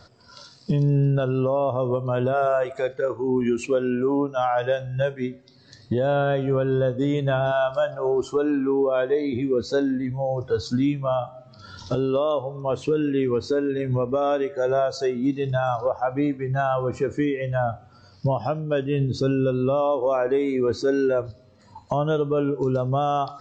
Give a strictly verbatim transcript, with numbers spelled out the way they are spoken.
إن الله وملائكته يصلون على النبي يا أيها الذين آمنوا صلوا عليه وسلموا تسليما اللهم صل وسلم وبارك على سيدنا وحبيبنا وشفيعنا محمد صلى الله عليه وسلم. Honorable ulama,